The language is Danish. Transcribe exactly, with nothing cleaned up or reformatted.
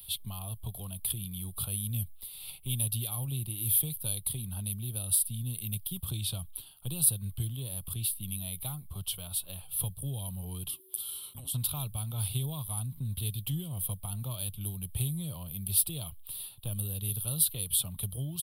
meget på grund af krigen i Ukraine. En af de afledte effekter af krigen har nemlig været stigende energipriser, og det har sat en bølge af prisstigninger i gang på tværs af forbrugerområdet. Når centralbanker hæver renten, bliver det dyrere for banker at låne penge og investere. Dermed er det et redskab, som kan bruges